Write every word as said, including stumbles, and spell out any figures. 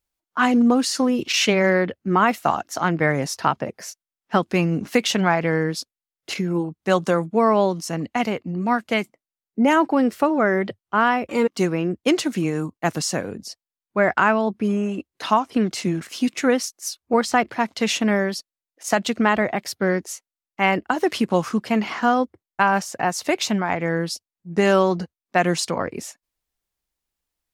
I mostly shared my thoughts on various topics, helping fiction writers to build their worlds and edit and market. Now going forward, I am doing interview episodes where I will be talking to futurists, foresight practitioners, subject matter experts, and other people who can help us as fiction writers build better stories.